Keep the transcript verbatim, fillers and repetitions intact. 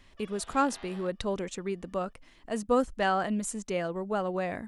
It was Crosbie who had told her to read the book, as both Belle and Missus Dale were well aware.